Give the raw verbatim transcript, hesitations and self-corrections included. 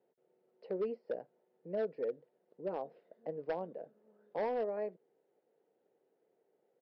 Teresa, Mildred, Ralph, and Vonda all arrived